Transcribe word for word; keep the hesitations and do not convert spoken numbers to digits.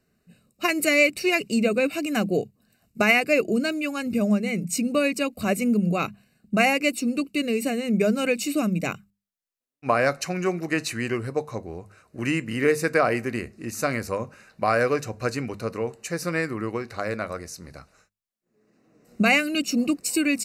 환자의 투약 이력을 확인하고 마약을 오남용한 병원은 징벌적 과징금과 마약에 중독된 의사는 면허를 취소합니다. 마약 청정국의 지위를 회복하고 우리 미래 세대 아이들이 일상에서 마약을 접하지 못하도록 최선의 노력을 다해 나가겠습니다. 마약류 중독 치료를